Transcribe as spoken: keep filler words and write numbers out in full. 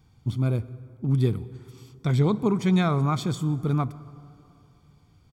v smere úderu. Takže odporúčania naše sú pre, nad,